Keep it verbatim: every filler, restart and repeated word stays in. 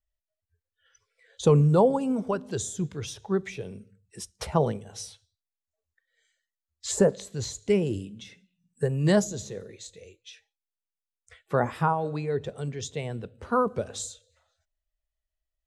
So knowing what the superscription is telling us sets the stage, the necessary stage, for how we are to understand the purpose